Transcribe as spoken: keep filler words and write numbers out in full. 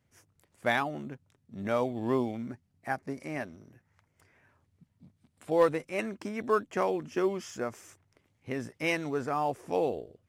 found no room at the inn. For the innkeeper told Joseph his inn was all full,